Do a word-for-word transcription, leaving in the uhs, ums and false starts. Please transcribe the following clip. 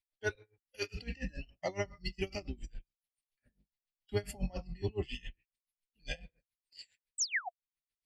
Eu, eu tô entendendo. Agora me tira outra dúvida. Tu é formado em biologia, né?